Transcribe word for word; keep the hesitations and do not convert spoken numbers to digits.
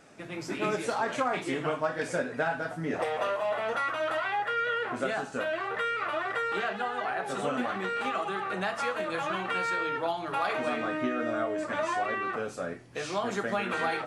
Things the no, it's, I try to, but like I said, that that for me, because that's yeah. just a yeah, no, no, absolutely. I mean, you know, there, and that's the other thing. There's no necessarily wrong or right way. I'm like here, and then I always kind of slide with this. I as long as you're playing the right